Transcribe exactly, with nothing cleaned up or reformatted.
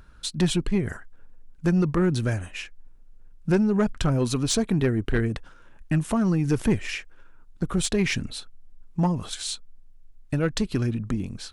disappear. Then the birds vanish. Then the reptiles of the secondary period, and finally the fish, the crustaceans, mollusks, and articulated beings.